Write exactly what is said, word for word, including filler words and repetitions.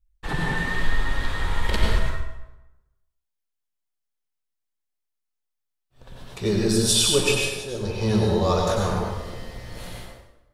Okay, this switch certainly handle a lot of current.